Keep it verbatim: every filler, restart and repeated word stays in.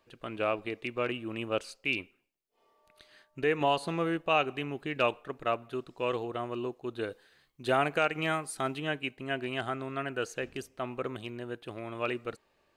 पंजाब खेतीबाड़ी यूनीवर्सिटी दे मौसम विभाग की मुखी डॉक्टर प्रभजोत कौर होरां वल्लों कुछ जानकारियां सांझियां कीतियां गईयां हन। उन्होंने दस्सिया कि सितंबर महीने विच होण वाली